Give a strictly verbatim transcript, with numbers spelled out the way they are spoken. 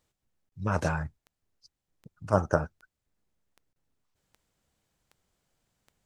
Ma dai, fantastico.